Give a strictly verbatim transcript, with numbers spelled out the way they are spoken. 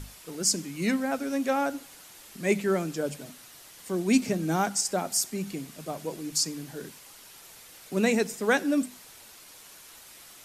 to listen to you rather than God, make your own judgment. For we cannot stop speaking about what we've seen and heard. When they had threatened them